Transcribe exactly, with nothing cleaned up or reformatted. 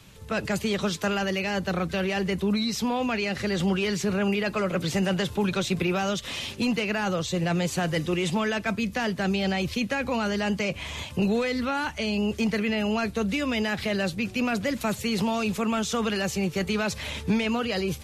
Castillejos estará la delegada territorial de turismo. María Ángeles Muriel se reunirá con los representantes públicos y privados integrados en la mesa del turismo. En la capital también hay cita con Adelante Huelva. En, interviene en un acto de homenaje a las víctimas del fascismo. Informan sobre las iniciativas memorialistas